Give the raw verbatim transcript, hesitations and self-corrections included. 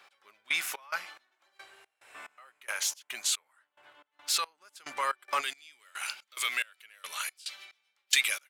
When we fly, our guests can soar. So let's embark on a new era of American Airlines. Together.